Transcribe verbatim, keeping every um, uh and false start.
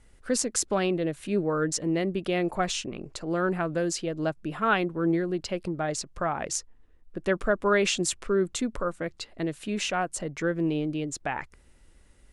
Chris explained in a few words and then began questioning to learn how those he had left behind were nearly taken by surprise. But their preparations proved too perfect, and a few shots had driven the Indians back.